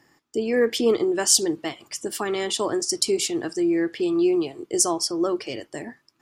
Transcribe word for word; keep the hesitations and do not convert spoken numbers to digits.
The European Investment Bank, the financial institution of the European Union, is also located there.